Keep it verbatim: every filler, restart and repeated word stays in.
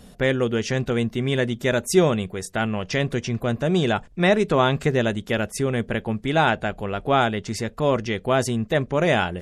Appello duecentoventimila dichiarazioni, quest'anno centocinquantamila, merito anche della dichiarazione precompilata con la quale ci si accorge quasi in tempo reale